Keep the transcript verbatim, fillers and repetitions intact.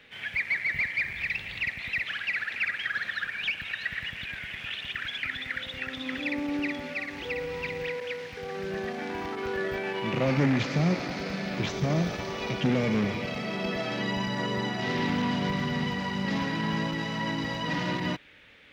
Radio Amistad está a tu lado.